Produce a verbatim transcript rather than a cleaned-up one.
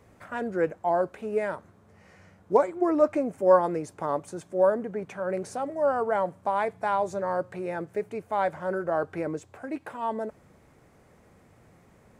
hundred R P M. What we're looking for on these pumps is for them to be turning somewhere around five thousand R P M, fifty-five hundred R P M is pretty common.